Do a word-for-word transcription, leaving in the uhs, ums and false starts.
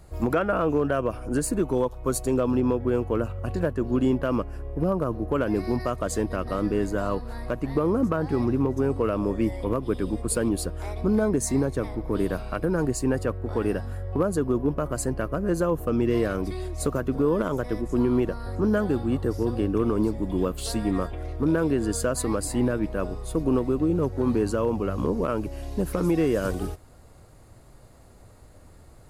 Muganda wange ndaba nze siriko wakupostinga mulimo gwenkola ate tateguli ntama kubanga gukola ne gumpa akasente akambeezaawo kati gwe ngamba nti omulimo gwenkola mubi oba gwe tegukusanyusa munnange sina kyakukolera ate nange sina kyakukolera kubanze gwe gumpa akasente akabeezaawo famire yange so kati gwe olanga tegukunyumira munnange guyiteko ogenda onoonye gugu wakusiyima munnange nze saasoma sina bitabo so guno gwe gulina okumbeezaawo mbulamu bwange ne famire yange.